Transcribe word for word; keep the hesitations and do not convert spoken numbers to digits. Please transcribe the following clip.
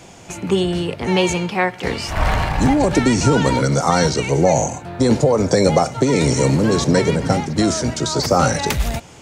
the amazing characters. You want to be human in the eyes of the law. The important thing about being human is making a contribution to society.